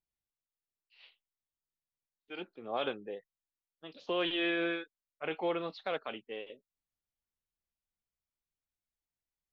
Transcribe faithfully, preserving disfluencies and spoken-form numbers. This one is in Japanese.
するっていうのはあるんで、なんかそういうアルコールの力借りて、